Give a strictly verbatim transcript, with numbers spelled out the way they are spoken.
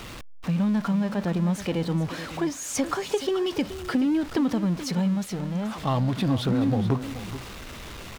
いろんな考え方ありますけれども、これ世界的に見て国によっても多分違いますよね。あもちろんそれはもう仏